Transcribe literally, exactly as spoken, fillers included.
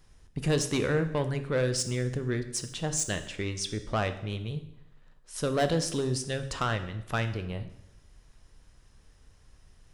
"Because the herb only grows near the roots of chestnut trees," replied Mimi. "So let us lose no time in finding it."